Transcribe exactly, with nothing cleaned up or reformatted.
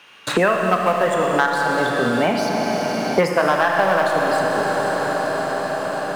No pot ajornar-se més d'un mes des de la data de la sol·licitud.